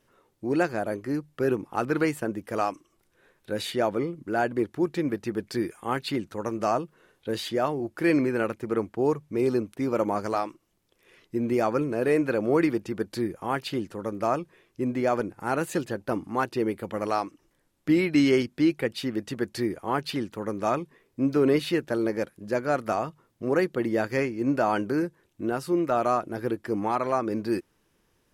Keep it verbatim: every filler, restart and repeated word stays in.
உலக அரங்கு பெரும் அதிர்வை சந்திக்கலாம். ரஷ்யாவில் விளாடிமிர் புட்டின் வெற்றி பெற்று ஆட்சியில் தொடர்ந்தால் ரஷ்யா உக்ரைன் மீது நடத்தி வரும் போர் மேலும் தீவிரமாகலாம். இந்தியாவில் நரேந்திர மோடி வெற்றி பெற்று ஆட்சியில் தொடர்ந்தால் இந்தியாவின் அரசியல் சட்டம் மாற்றியமைக்கப்படலாம். பிடிஐபி கட்சி வெற்றி பெற்று ஆட்சியில் தொடர்ந்தால் இந்தோனேஷிய தலைநகர் ஜகார்த்தா முறைப்படியாக இந்த ஆண்டு நசுந்தாரா நகருக்கு மாறலாம் என்று